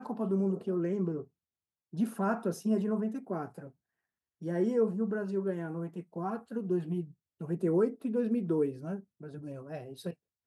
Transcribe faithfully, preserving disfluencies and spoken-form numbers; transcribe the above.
Copa do Mundo que eu lembro, de fato, assim, é de noventa e quatro. E aí eu vi o Brasil ganhar noventa e quatro, dois mil, noventa e oito e dois mil e dois, né? O Brasil ganhou, é, isso aí.